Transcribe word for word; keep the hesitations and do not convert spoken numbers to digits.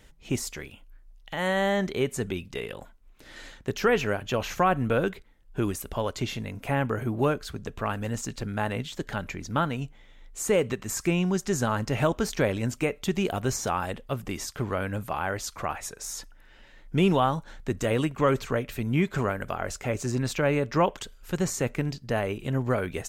history. And it's a big deal. The Treasurer, Josh Frydenberg, who is the politician in Canberra who works with the Prime Minister to manage the country's money, said that the scheme was designed to help Australians get to the other side of this coronavirus crisis. Meanwhile, the daily growth rate for new coronavirus cases in Australia dropped for the second day in a row yesterday.